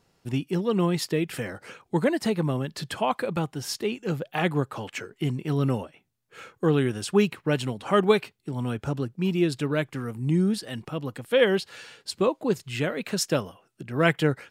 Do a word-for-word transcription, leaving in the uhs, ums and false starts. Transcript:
The Illinois State Fair, we're going to take a moment to talk about the state of agriculture in Illinois. Earlier this week, Reginald Hardwick, Illinois Public Media's Director of News and Public Affairs, spoke with Jerry Costello, the director